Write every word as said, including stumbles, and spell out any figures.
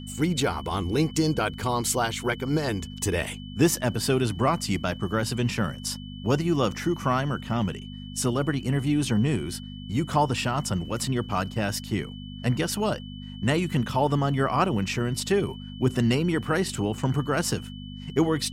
Free job on linkedin.com slash recommend today. This episode is brought to you by Progressive Insurance. Whether you love true crime or comedy, celebrity interviews or news, you call the shots on what's in your podcast queue. And guess what? Now you can call them on your auto insurance too with the Name Your Price tool from Progressive. It works